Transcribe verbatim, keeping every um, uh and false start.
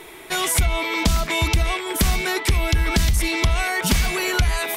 Some bubble gum from the corner, Maxi Mart. Yeah, we laugh